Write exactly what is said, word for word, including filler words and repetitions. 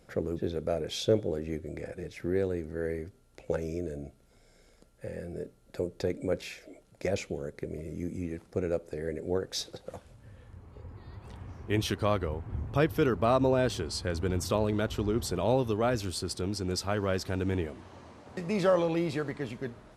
Traloop is about as simple as you can get. It's really very plain, and and it don't take much guesswork. I mean, you, you just put it up there and it works. So. In Chicago, pipe fitter Bob Molashes has been installing Metroloops in all of the riser systems in this high-rise condominium. These are a little easier because you could